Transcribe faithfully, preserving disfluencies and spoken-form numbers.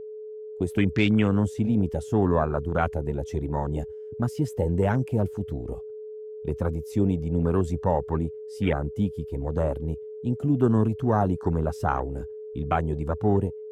Questo impegno non si limita solo alla durata della cerimonia, ma si estende anche al futuro. Le tradizioni di numerosi popoli, sia antichi che moderni, includono rituali come la sauna, il bagno di vapore